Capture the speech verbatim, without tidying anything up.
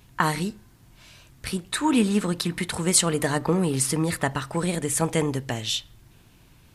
Harry prit tous les livres qu'il put trouver sur les dragons et ils se mirent à parcourir des centaines de pages.